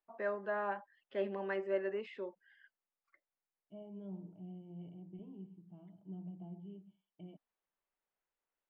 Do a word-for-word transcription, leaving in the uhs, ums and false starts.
papel da que a irmã mais velha deixou. É, não, é, é bem isso, tá? Na verdade,